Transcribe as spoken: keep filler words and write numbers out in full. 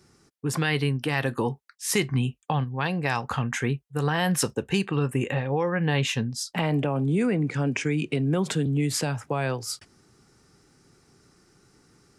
was made in Gadigal, Sydney, on Wangal country, the lands of the people of the Eora Nations, and on Yuin country in Milton, New South Wales.